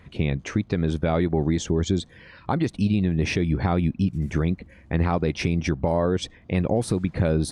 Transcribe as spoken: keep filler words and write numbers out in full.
can treat them as valuable resources. I'm just eating them to show you how you eat and drink and how they change your bars, and also because